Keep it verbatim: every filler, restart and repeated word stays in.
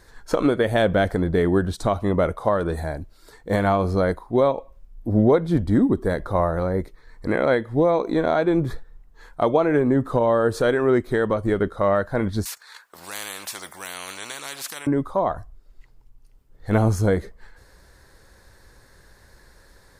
something that they had back in the day. We're just talking about a car they had. And I was like, well, what'd you do with that car? Like, and they're like, well, you know, I didn't, I wanted a new car, so I didn't really care about the other car. I kind of just ran it into the ground, and then I just got a new car. And I was like,